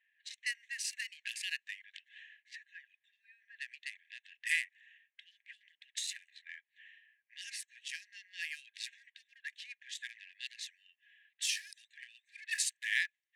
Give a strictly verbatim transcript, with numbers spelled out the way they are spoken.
時点ですでに出されていると、世界はこういう目で見ている中で、東京の都知事がですね、マスク柔軟米を自分のところでキープしてるならまだしも、中国に送りですって